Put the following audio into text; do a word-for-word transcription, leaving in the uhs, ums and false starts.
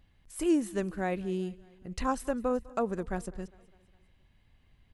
"Seize them," cried he, "and toss them both over the precipice."